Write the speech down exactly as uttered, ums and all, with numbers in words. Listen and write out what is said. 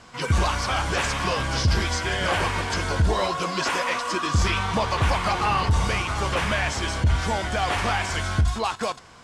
Your box, let's flood the streets. Now welcome to the world of Mister X to the Z. Motherfucker, I'm made for the masses. Chromed out classics, block up